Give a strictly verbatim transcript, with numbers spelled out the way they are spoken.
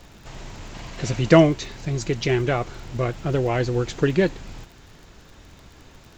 Because if you don't, things get jammed up, but otherwise it works pretty good.